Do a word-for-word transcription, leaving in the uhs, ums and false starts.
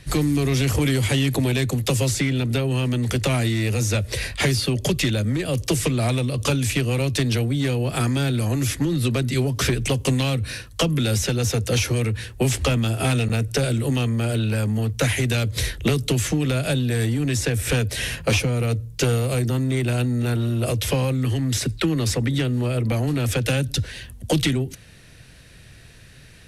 روجي خولي يحييكم وإليكم. تفاصيل نبدأها من قطاع غزة حيث قتل مئة طفل على الأقل في غارات جوية وأعمال عنف منذ بدء وقف إطلاق النار قبل ثلاثة أشهر وفق ما أعلنت الأمم المتحدة للطفولة اليونيسف. أشارت أيضا إلى أن الأطفال هم ستون صبيا وأربعون فتاة قتلوا